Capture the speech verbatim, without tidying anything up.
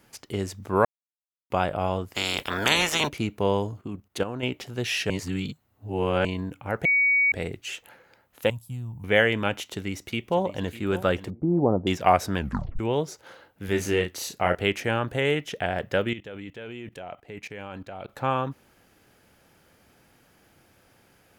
is brought by all the amazing people who donate to the show in our page. Thank you very much to these people, to these and if people. you would like to be one of these awesome individuals, visit our Patreon page at w w w dot patreon dot com